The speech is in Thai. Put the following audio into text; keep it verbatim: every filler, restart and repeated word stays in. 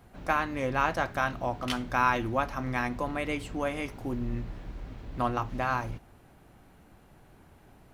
การเหนื่อยล้าจากการออกกำลังกายหรือว่าทำงานก็ไม่ได้ช่วยให้คุณนอนหลับได้